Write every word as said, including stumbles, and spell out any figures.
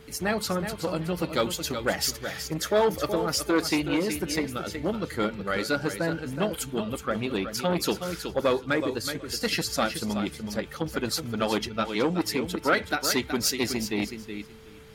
It's now time to put another ghost to rest. In twelve of the last thirteen years, the team that has won the curtain raiser has then not won the Premier League title. Although maybe the superstitious types among you can take confidence from the knowledge that the only team to break that sequence is indeed